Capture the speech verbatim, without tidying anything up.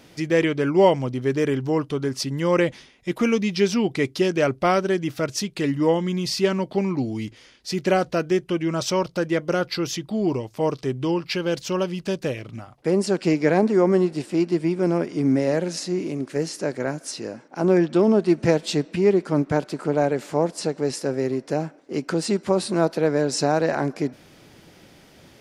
Il desiderio dell'uomo di vedere il volto del Signore è quello di Gesù, che chiede al Padre di far sì che gli uomini siano con Lui. Si tratta, ha detto, di una sorta di abbraccio sicuro, forte e dolce verso la vita eterna. Penso che i grandi uomini di fede vivono immersi in questa grazia. Hanno il dono di percepire con particolare forza questa verità e così possono attraversare anche